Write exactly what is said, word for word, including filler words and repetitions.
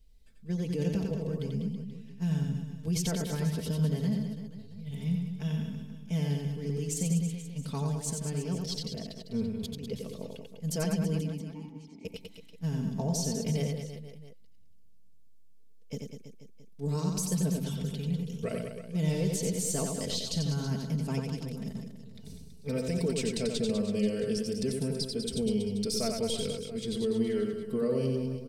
really good about what we're doing, um, we start to find fulfillment in it, you know, um, and releasing and calling somebody else to it mm. can be difficult. And so I think leading um, also, and it, it, it, it robs them of an opportunity. Right. You know, it's it's selfish to not invite people in. And I think what you're touching on there is the difference between discipleship, which is where we are growing